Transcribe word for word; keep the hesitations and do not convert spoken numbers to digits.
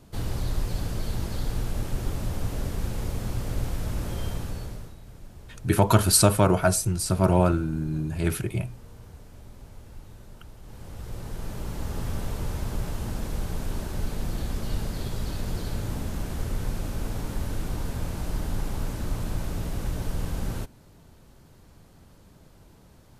بيفكر في السفر وحاسس ان السفر هو اللي هيفرق يعني.